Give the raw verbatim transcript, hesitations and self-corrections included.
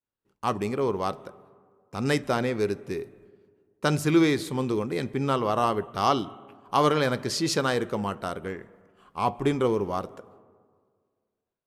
அப்படிங்கிற ஒரு வார்த்தை. தன்னைத்தானே வெறுத்து தன் சிலுவையை சுமந்து கொண்டு என் பின்னால் வராவிட்டால் அவர்கள் எனக்கு சீஷனாக இருக்க மாட்டார்கள் அப்படின்ற ஒரு வார்த்தை.